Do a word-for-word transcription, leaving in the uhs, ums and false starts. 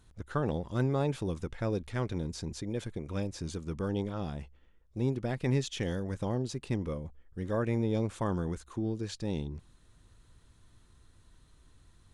The colonel, unmindful of the pallid countenance and significant glances of the burning eye, leaned back in his chair with arms akimbo, regarding the young farmer with cool disdain.